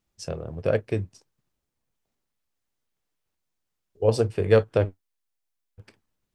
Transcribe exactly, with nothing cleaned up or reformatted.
سنة متأكد؟ واثق في إجابتك؟